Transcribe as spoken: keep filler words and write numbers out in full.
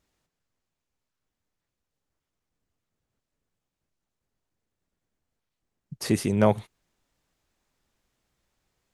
Sí, sí, no.